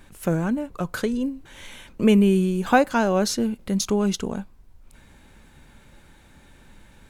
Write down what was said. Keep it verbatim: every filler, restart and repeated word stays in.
fyrrerne og krigen, men i høj grad også den store historie.